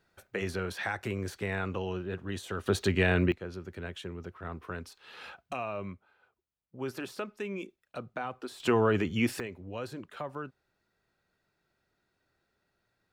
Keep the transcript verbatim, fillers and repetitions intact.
Bezos hacking scandal. It resurfaced again because of the connection with the Crown Prince. Um, was there something about the story that you think wasn't covered